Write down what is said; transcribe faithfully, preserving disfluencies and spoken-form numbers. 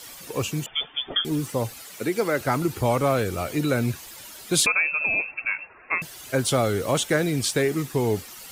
og synes udenfor. Og det kan være gamle potter eller et eller andet. Det altså også gerne i en stabel på